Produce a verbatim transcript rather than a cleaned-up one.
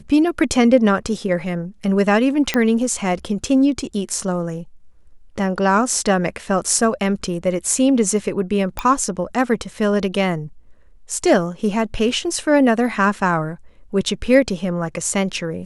Pino pretended not to hear him, and without even turning his head continued to eat slowly. Danglars' stomach felt so empty that it seemed as if it would be impossible ever to fill it again. Still, he had patience for another half hour, which appeared to him like a century.